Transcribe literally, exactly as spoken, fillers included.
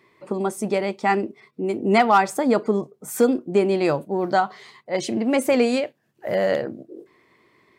yapılması gereken ne varsa yapılsın deniliyor burada. Şimdi meseleyi